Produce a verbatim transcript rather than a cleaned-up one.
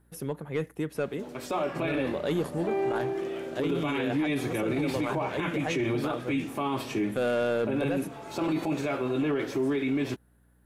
بس ممكن حاجات كتير بسبب ايه؟ اي خروجه معاه اي years ago, and it used to be quite a happy tune. It was an upbeat, fast tune. And then somebody pointed out that the lyrics were really miserable.